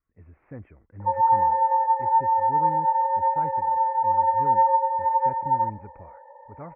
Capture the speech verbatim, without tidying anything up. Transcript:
is essential in overcoming them. It's this willingness, decisiveness, and resilience that sets Marines apart. With our